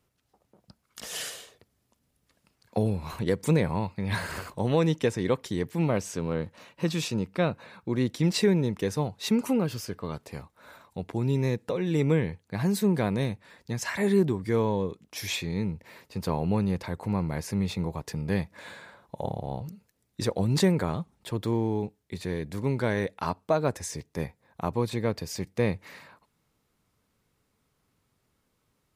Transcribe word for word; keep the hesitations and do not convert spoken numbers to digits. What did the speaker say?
오, 예쁘네요. 그냥 어머니께서 이렇게 예쁜 말씀을 해주시니까 우리 김채윤님께서 심쿵하셨을 것 같아요. 어, 본인의 떨림을 한순간에 그냥 사르르 녹여주신 진짜 어머니의 달콤한 말씀이신 것 같은데, 어, 이제 언젠가 저도 이제 누군가의 아빠가 됐을 때, 아버지가 됐을 때,